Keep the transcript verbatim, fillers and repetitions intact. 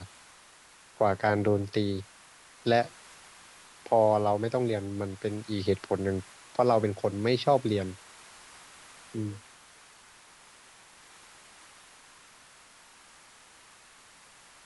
กว่าการโดนตีและพอเราไม่ต้องเรียนมันเป็นอีกเหตุผลหนึ่งเพราะเราเป็นคนไม่ชอบเรียนอืม